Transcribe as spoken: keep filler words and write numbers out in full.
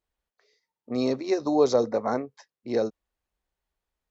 N'hi havia dues al davant i al